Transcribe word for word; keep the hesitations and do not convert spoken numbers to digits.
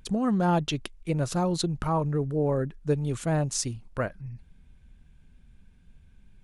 It's more magic in a thousand pound reward than you fancy, Breton.